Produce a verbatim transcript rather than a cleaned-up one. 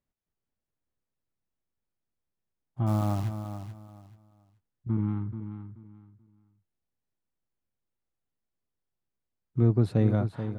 हाँ। हम्म। बिल्कुल सही कहा।